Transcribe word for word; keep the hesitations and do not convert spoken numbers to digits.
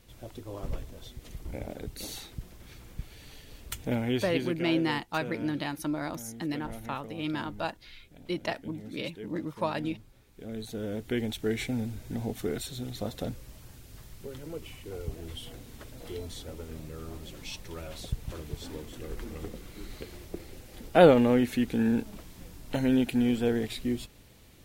have to go out like this. Yeah, it's... Yeah, he's, but he's it would mean that, that I've uh, written them down somewhere else and then I've filed the email, time. but yeah, it, that would yeah, require you. Yeah, he's a big inspiration, and you know, hopefully this isn't his last time. Well, how much uh, was Game seven and nerves or stress part of the slow start? I don't know if you can... I mean, you can use every excuse.